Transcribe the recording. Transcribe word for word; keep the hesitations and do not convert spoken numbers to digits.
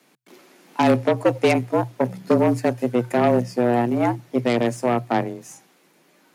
Al poco tiempo obtuvo un certificado de ciudadanía y regresó a París.